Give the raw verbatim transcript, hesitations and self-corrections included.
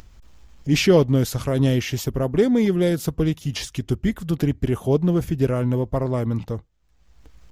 Еще одной сохраняющейся проблемой является политический тупик внутри переходного федерального парламента.